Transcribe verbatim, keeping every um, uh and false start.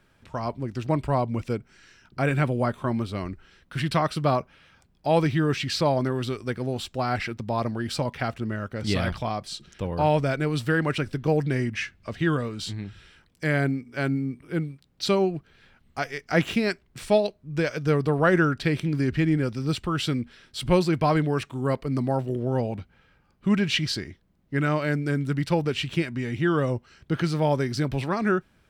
problem. Like there's one problem with it. I didn't have a Y chromosome because she talks about all the heroes she saw, and there was a, like a little splash at the bottom where you saw Captain America, yeah. Cyclops, Thor, all that, and it was very much like the golden age of heroes, mm-hmm. and and and so I I can't fault the, the the writer taking the opinion of that this person supposedly Bobby Morse grew up in the Marvel world. Who did she see? You know, and then to be told that she can't be a hero because of all the examples around her.